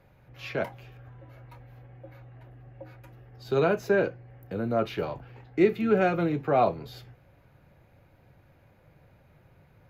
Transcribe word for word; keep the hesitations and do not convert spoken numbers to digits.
check. So that's it in a nutshell. If you have any problems,